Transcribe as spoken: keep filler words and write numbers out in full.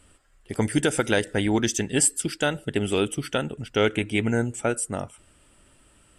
Der Computer vergleicht periodisch den Ist-Zustand mit dem Soll-Zustand und steuert gegebenenfalls nach.